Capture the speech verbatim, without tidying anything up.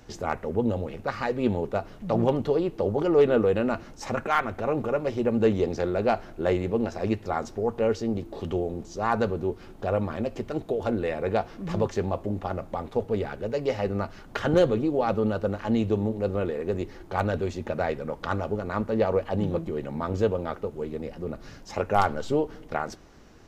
start over ngamu hekta haibi mauta tawham thoi tawbaga loina loina na sarkar na karam karam hiram da yengsallaga lairiba ngasagi transporter sing gi khudong chada badu karam haina kitang ko hal leraga thabak se mapung phana pangthok pa yaga da ge haiduna khana bagi wadu na tan ani do muk na na leraga di kana do si kadai da no kana buga nam ta yaroi ani makki oina mangja ba ngak to oigani aduna sarkar na su trans